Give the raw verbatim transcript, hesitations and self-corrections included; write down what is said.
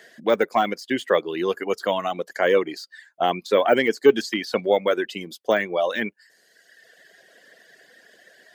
weather climates do struggle. You look at what's going on with the Coyotes. Um, so I think it's good to see some warm weather teams playing well. And